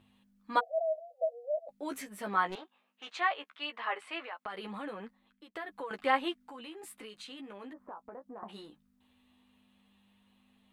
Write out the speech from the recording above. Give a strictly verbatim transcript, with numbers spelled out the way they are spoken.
उझ जमानी हिच्या इतकी धाडसी व्यापारी म्हणून इतर कोणत्याही कुलीन स्त्रीची नोंद सापडत नाही.